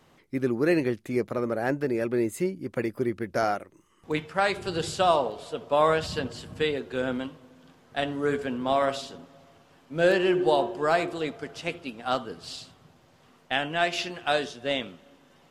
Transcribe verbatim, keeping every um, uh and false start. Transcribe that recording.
இதில் உரை நிகழ்த்திய பிரதமர் ஆந்தனி அல்பனீசி இப்படி குறிப்பிட்டார். We pray for the souls of Boris and Sophia Gurman and Reuven Morrison, murdered while bravely protecting others. Our nation owes them